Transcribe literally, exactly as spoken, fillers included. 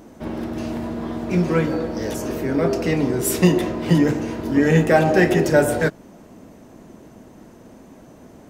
In braille? Yes, if you're not keen, you see, you, you can take it as well.